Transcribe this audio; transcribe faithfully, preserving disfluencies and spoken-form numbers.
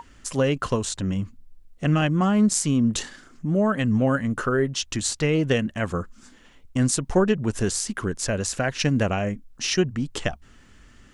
lay close to me, and my mind seemed more and more encouraged to stay than ever, and supported with a secret satisfaction that I should be kept.